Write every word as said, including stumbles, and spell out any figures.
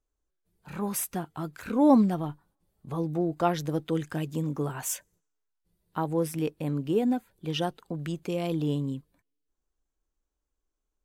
Роста огромного, во лбу у каждого только один глаз. А возле эмгенов лежат убитые олени.